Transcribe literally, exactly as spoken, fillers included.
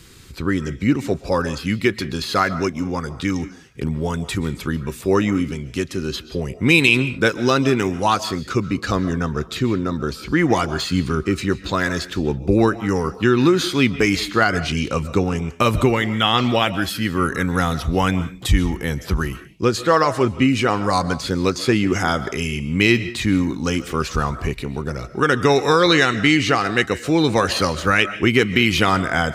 Three, the beautiful part is you get to decide what you want to do in one, two, and three before you even get to this point. Meaning that London and Watson could become your number two and number three wide receiver if your plan is to abort your your loosely based strategy of going of going non-wide receiver in rounds one, two, and three. Let's start off with Bijan Robinson. Let's say you have a mid to late first round pick, and we're gonna we're gonna go early on Bijan and make a fool of ourselves, right? We get Bijan at